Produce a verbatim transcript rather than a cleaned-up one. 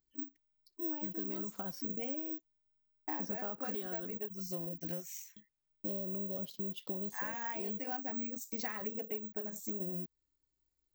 Não é eu também não faço isso. Eu só tava criando da vida dos outros. É, não gosto muito de conversar. Ah, porque... eu tenho umas amigas que já ligam perguntando assim,